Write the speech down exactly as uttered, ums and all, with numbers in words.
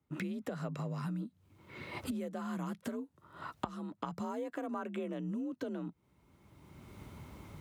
भीतः भवामि यदा रात्रौ अहम् अपायकरमार्गेण नूतनं